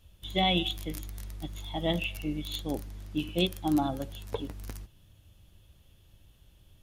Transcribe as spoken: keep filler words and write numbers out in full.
Шәзааишьҭыз ацҳаражәҳәаҩы соуп,- иҳәеит амаалықьгьы.